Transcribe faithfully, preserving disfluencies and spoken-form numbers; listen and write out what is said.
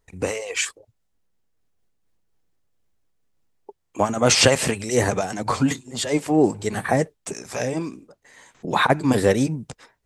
بحبهاش. وانا مش شايف رجليها بقى، انا كل اللي شايفه جناحات، فاهم؟ وحجم غريب.